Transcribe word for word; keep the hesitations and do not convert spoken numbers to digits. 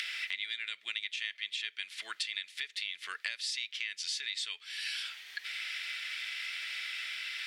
and you ended up winning a championship in fourteen and fifteen for F C Kansas City. So